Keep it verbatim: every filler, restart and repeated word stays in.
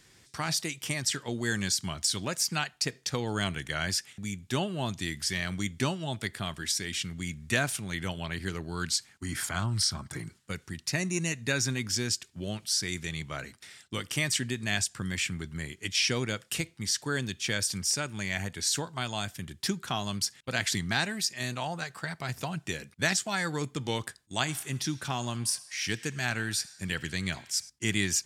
Prostate Cancer Awareness Month, so let's not tiptoe around it, guys. We don't want the exam. We don't want the conversation. We definitely don't want to hear the words, "we found something." But pretending it doesn't exist won't save anybody. Look, cancer didn't ask permission with me. It showed up, kicked me square in the chest, and suddenly I had to sort my life into two columns, what actually matters and all that crap I thought did. That's why I wrote the book, Life in Two Columns, Shit That Matters, and Everything Else. It is